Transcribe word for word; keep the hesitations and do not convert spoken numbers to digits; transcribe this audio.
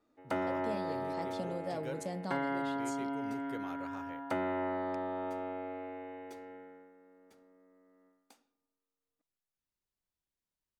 电影还停留在无间道那个时期。